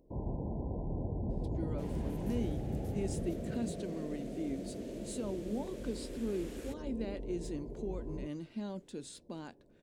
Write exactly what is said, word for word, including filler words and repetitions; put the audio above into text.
Bureau for me is the customer reviews. So walk us through why that is important and how to spot